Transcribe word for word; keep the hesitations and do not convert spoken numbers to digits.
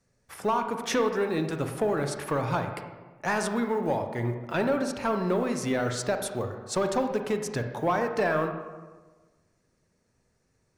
Flock of children into the forest for a hike. As we were walking, I noticed how noisy our steps were, so I told the kids to quiet down